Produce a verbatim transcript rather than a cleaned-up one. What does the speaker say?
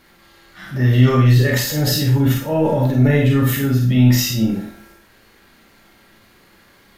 The view is extensive with all of the major fields being seen.